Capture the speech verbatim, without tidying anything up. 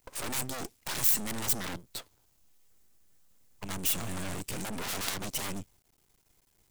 فانا اجي احس ان انا لازم ارد، انا مش هيكلمني على عربيتي يعني